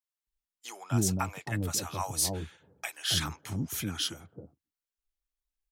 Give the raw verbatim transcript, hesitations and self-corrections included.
Jonas angelt etwas heraus. Eine Shampooflasche.